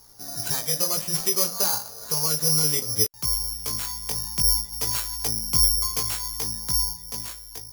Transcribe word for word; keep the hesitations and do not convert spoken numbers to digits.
যাকে তোমার সৃষ্টিকর্তা তোমার জন্য লিখবে।